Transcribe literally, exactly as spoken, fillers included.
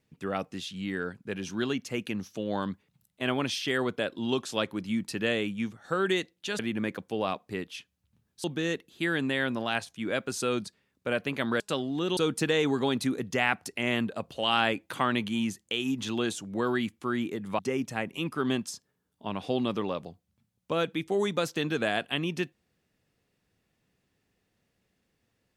throughout this year that has really taken form, and I want to share what that looks like with you today. You've heard it, just ready to make a full-out pitch. A little bit here and there in the last few episodes, but I think I'm ready just a little. So today we're going to adapt and apply Carnegie's ageless, worry-free advice, day-tide increments on a whole nother level. But before we bust into that, I need to